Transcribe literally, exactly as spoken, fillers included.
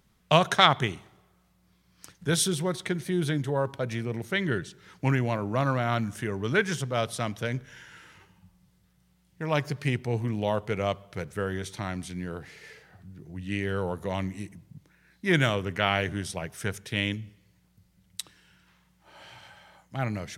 A copy. This is what's confusing to our pudgy little fingers. When we want to run around and feel religious about something, you're like the people who LARP it up at various times in your year or gone, you know, the guy who's like fifteen. I don't know,